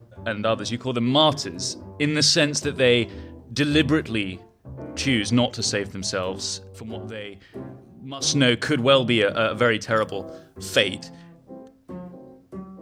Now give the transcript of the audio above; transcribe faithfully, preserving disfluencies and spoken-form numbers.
and others, you call them martyrs, in the sense that they deliberately choose not to save themselves from what they must know could well be a, a very terrible fate.